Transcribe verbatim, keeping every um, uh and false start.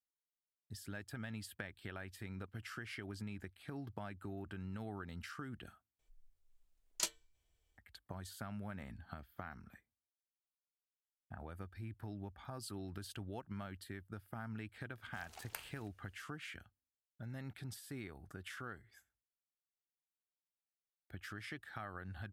This led to many speculating that Patricia was neither killed by Gordon nor an intruder, but by someone in her family. However, people were puzzled as to what motive the family could have had to kill Patricia and then conceal the truth. Patricia Curran had